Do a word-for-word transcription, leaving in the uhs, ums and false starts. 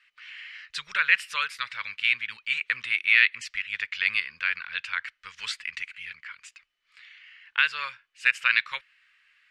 Zu guter Letzt soll es noch darum gehen, wie du E M D R-inspirierte Klänge in deinen Alltag bewusst integrieren kannst. Also setz deine Kopf...